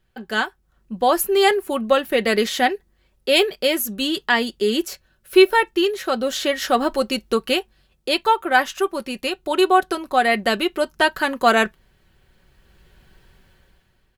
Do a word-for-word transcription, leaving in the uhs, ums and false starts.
প্রজ্ঞা, Bosnian football federation NSBIH ফিফার তিন সদস্যের সভাপতিত্বকে একক রাষ্ট্রপতিতে পরিবর্তন করার দাবি প্রত্যাখ্যান করার